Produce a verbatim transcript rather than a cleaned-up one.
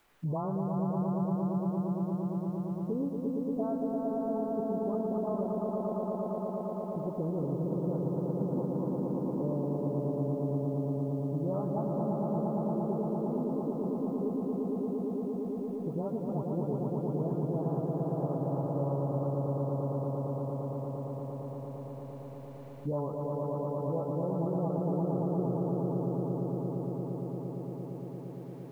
Van sí, está cincuenta horas. Eso te digo, llevan tanto que se hace para hacer ya ya ya